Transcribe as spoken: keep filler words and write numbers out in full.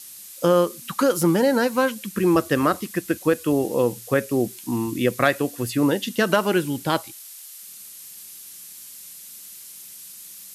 тук за мен е най-важното при математиката, което, а, което м, я прави толкова силна, е, че тя дава резултати.